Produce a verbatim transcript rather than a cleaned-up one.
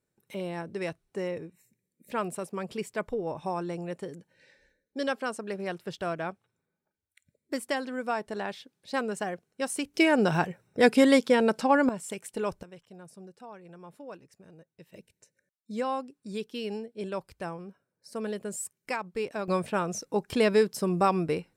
eh, du vet, eh, fransar som man klistrar på har längre tid. Mina fransar blev helt förstörda. Beställde Revitalash, kände så här, jag sitter ju ändå här. Jag kan ju lika gärna ta de här sex till åtta veckorna som det tar innan man får liksom en effekt. Jag gick in i lockdown som en liten skabbig ögonfrans och klev ut som Bambi.